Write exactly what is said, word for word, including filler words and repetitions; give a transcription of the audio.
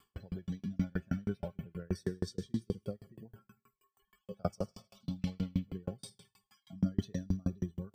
public meeting in Irish Army, we're talking about very serious issues that affect people. But that's it, no more than anybody else. I'm now saying I do work